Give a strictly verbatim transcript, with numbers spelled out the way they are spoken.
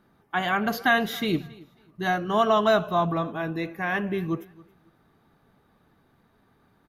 I understand sheep. They are no longer a problem and they can be good.